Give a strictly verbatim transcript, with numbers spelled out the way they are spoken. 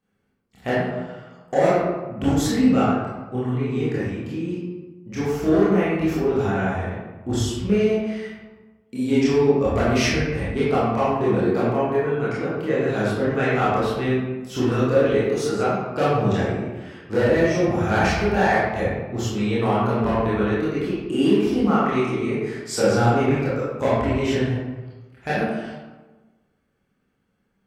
है। और दूसरी बात उन्होंने ये कही कि जो चार सौ चौरानवे धारा है उसमें ये जो पनिशमेंट है ये कंपाउंडेबल है। कंपाउंडेबल मतलब कि अगर हस्बैंड वाइफ आपस में सुलह कर ले तो सजा कम हो जाएगी। वैसे जो महाराष्ट्र का एक्ट है उसमें ये नॉन कंपाउंडेबल है। तो देखिए एक ही मामले के लिए सजा में भी कॉम्प्लिकेशन है, है ना।